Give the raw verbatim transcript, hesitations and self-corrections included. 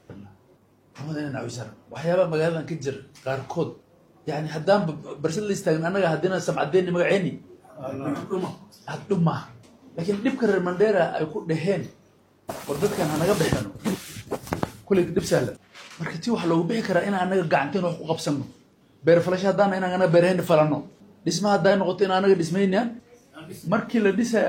أنا عاوزها وحياة مجالا كجر قاركود يعني هدام برشل يستغنى أنا هدينا سمع الدين مجاني هتلمه لكن نبكر المنديرة يكون دهين وردت كان أنا قبل حنو كل كده بسهل مركتي وح لو بيحكر أنا أنا قاعدين وحقوق بسمه بيرفلاش هدان أنا أنا بيرهن فلانو اسمها هدان نقطين أنا قد اسمين يعني مركي لديسة